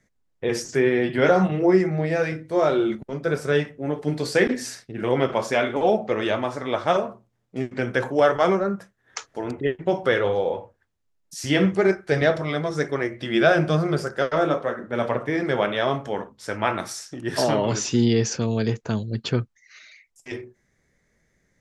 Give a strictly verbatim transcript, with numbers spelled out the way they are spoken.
Este, yo era muy, muy adicto al Counter-Strike uno punto seis y luego me pasé al Go, pero ya más relajado. Intenté jugar Valorant por un tiempo, pero siempre tenía problemas de conectividad, entonces me sacaba de la, pra- de la partida y me baneaban por semanas. Y eso me Oh, molestó. sí, eso molesta mucho. Sí.